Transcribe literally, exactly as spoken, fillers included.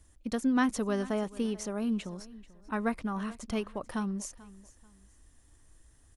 It doesn't matter whether they are thieves or angels. I reckon I'll have to take what comes.